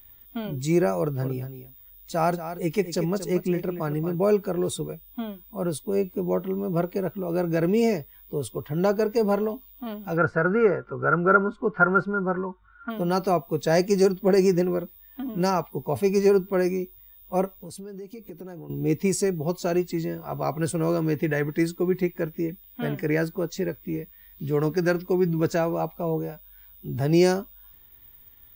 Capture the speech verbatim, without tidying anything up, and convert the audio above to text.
जीरा और धनिया चार एक एक चम्मच एक लीटर पानी में बॉईल कर लो सुबह, और उसको एक बोतल में भर के रख लो। अगर गर्मी है तो उसको ठंडा करके भर लो, अगर सर्दी है तो गरम गरम उसको थर्मस में भर लो। तो ना तो आपको चाय की जरूरत पड़ेगी दिन भर, ना आपको कॉफी की जरूरत पड़ेगी। और उसमें देखिए कितना गुण, मेथी से बहुत सारी चीजें, अब आपने सुना होगा मेथी डायबिटीज को भी ठीक करती है, पैनक्रियाज को अच्छी रखती है, जोड़ों के दर्द को भी बचाव आपका हो गया। धनिया